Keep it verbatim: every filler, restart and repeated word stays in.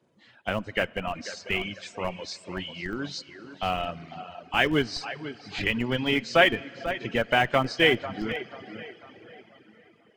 I don't think I've been on stage for almost three years. Um, I was genuinely excited to get back on stage and do it.